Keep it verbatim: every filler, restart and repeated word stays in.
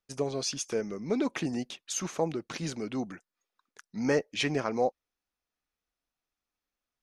dans un système monoclinique sous forme de prisme double, mais généralement